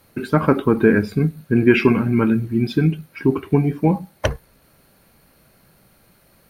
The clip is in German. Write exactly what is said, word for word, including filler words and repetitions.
Sachertorte essen, wenn wir schon einmal in Wien sind, schlug Toni vor.